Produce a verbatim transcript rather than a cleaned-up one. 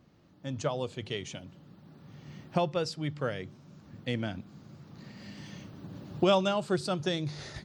and jollification. Help us, we pray. Amen. Well, now for something